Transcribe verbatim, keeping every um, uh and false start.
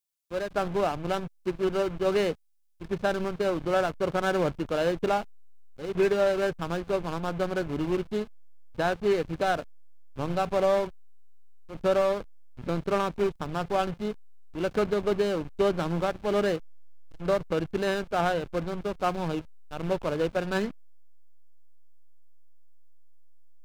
Ambulance ଯୋଗେ ଚିକିତ୍ସା ନିମନ୍ତେ ଉଜ୍ଜଳା ଡାକ୍ତରଖାନାରେ ଭର୍ତ୍ତି କରାଯାଇଥିଲା। ଏହି ଭିଡ଼ିଓ ଏବେ ସାମାଜିକ ଗଣମାଧ୍ୟମରେ ଘୁରି ବୁଲୁଛି, ଯାହାକି ଏଠିକାର ଭଙ୍ଗାପର ଯନ୍ତ୍ରଣାକୁ ସାମ୍ନାକୁ ଆଣିଛି। ଉଲ୍ଲେଖଯୋଗ୍ୟ ଯେ ଉକ୍ତ ଜାମୁଘାଟ ପୋଲରେ ଟେଣ୍ଡର ସରିଥିଲେ ହେଁ ତାହା ଏପର୍ଯ୍ୟନ୍ତ କାମ ଆରମ୍ଭ କରାଯାଇପାରି ନାହିଁ।